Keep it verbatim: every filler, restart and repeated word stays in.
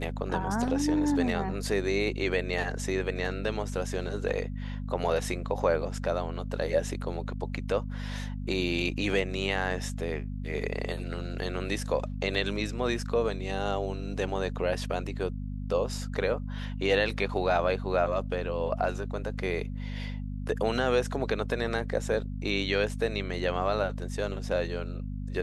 venía con demostraciones, venía Ah, un C D y venía, sí, venían demostraciones de como de cinco juegos, cada uno traía así como que poquito y, y venía este eh, en un, en un disco. En el mismo disco venía un demo de Crash Bandicoot dos, creo, y era el que jugaba y jugaba, pero haz de cuenta que te- una vez como que no tenía nada que hacer y yo este ni me llamaba la atención, o sea, yo, n- yo